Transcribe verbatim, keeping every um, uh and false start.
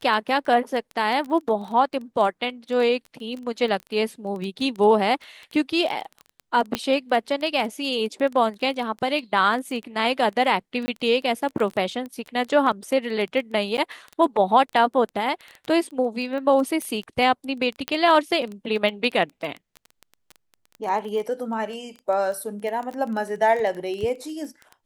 क्या क्या कर सकता है, वो बहुत इम्पोर्टेंट जो एक थीम मुझे लगती है इस मूवी की वो है। क्योंकि अभिषेक बच्चन एक ऐसी एज पे पहुंच गए हैं जहां पर एक डांस सीखना, एक अदर एक्टिविटी, एक ऐसा प्रोफेशन सीखना जो हमसे रिलेटेड नहीं है, वो बहुत टफ होता है। तो इस मूवी में वो उसे सीखते हैं अपनी बेटी के लिए और उसे इम्प्लीमेंट भी करते हैं। यार ये तो तुम्हारी अ, सुन के ना मतलब मजेदार लग रही है चीज।